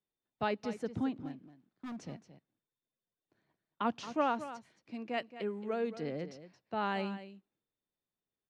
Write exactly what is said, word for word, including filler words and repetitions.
by disappointment, can't it? Our trust can get eroded by